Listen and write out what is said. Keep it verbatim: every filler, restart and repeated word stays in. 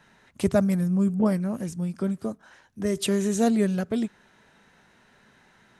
que también es muy bueno, es muy icónico. De hecho, ese salió en la película